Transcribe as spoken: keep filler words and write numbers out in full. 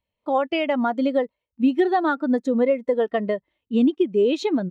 കോട്ടയുടെ മതിലുകൾ വികൃതമാക്കുന്ന ചുമരെഴുത്തുകൾ കണ്ട് എനിക്ക് ദേഷ്യം വന്നു.